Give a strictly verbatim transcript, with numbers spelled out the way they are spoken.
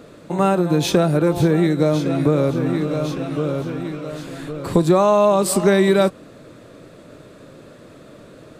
مرد شهر پیغمبر کجاست غیرت؟